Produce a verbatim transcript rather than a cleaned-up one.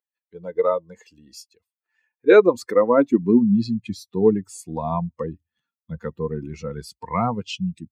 виноградных листьев. Рядом с кроватью был низенький столик с лампой, на которой лежали справочники,